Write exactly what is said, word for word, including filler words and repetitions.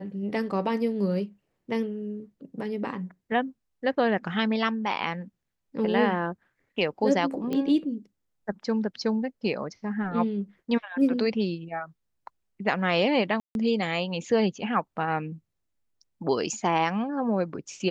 đang có bao nhiêu người? Đang bao nhiêu bạn? lớp lớp tôi là có hai mươi lăm bạn. Thế Ồ, là kiểu cô lớp giáo cũng ít cũng ít. tập trung tập trung các kiểu cho học. Ừ. Nhưng mà tụi tôi Nhưng thì ờ, dạo này ấy, đang thi này. Ngày xưa thì chỉ học ờ, buổi sáng xong rồi buổi chiều